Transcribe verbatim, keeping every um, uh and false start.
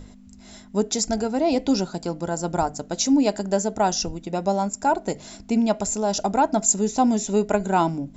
Вот, честно говоря, я тоже хотел бы разобраться, почему я, когда запрашиваю у тебя баланс карты, ты меня посылаешь обратно в свою самую свою программу.